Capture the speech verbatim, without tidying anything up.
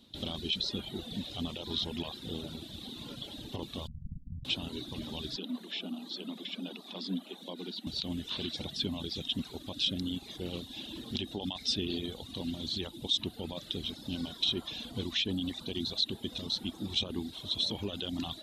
právě, že se Kanada rozhodla proto, občané vyplňovali zjednodušené, zjednodušené dotazníky. Bavili jsme se o některých racionalizačních opatřeních v diplomacii, o tom, jak postupovat, řekněme, při rušení některých zastupitelských úřadů s ohledem na